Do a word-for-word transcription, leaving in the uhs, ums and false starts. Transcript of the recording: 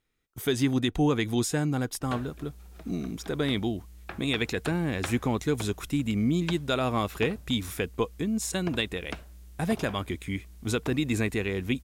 Vous faisiez vos dépôts avec vos scènes dans la petite enveloppe, là. Hum, c'était bien beau. Mais avec le temps, ce compte-là vous a coûté des milliers de dollars en frais, puis vous ne faites pas une scène d'intérêt. Avec la banque Q, vous obtenez des intérêts élevés